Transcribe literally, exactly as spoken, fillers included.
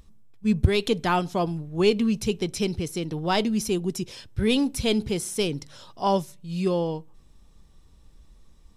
we break it down from where do we take the ten percent? Why do we say, Guti, bring ten percent of your